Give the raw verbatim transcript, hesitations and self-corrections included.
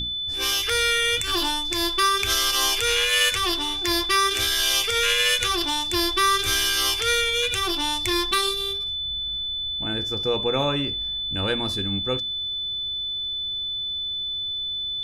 Bueno, esto es todo por hoy. Nos vemos en un próximo.